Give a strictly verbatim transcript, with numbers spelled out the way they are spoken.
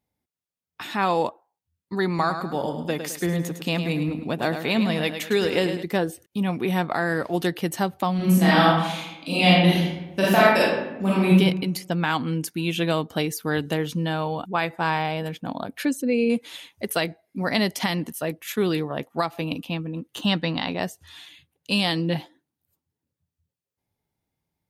how remarkable the experience of camping with our family like truly is, because, you know, we have our older kids have phones now, and the fact that when we get into the mountains, we usually go to a place where there's no Wi-Fi, there's no electricity. It's like we're in a tent. It's like truly we're like roughing it camping, camping, I guess. And